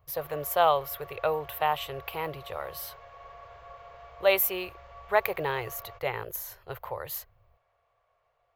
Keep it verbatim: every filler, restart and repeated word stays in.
of themselves with the old-fashioned candy jars. Lacey recognized Dance, of course.